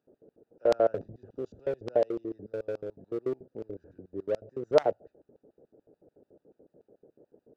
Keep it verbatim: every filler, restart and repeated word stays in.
as discussões aí no grupo de WhatsApp,